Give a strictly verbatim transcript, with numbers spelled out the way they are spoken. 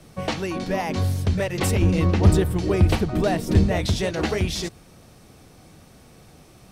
Laid back, meditating on different ways to bless the next generation.